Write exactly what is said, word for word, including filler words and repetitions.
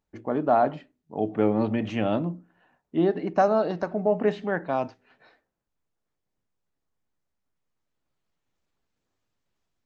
de qualidade, ou pelo menos mediano, e, e tá, na- e tá com bom preço de mercado.